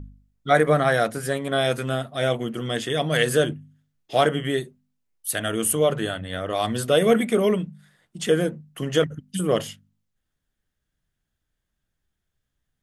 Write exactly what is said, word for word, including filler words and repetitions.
Gariban hayatı, zengin hayatına ayak uydurma şeyi ama Ezel harbi bir senaryosu vardı yani ya. Ramiz dayı var bir kere oğlum. İçeride Tuncel Kurtiz var.